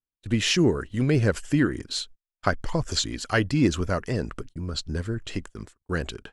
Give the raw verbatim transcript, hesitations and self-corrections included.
To be sure, you may have theories, hypotheses, ideas without end, but you must never take them for granted.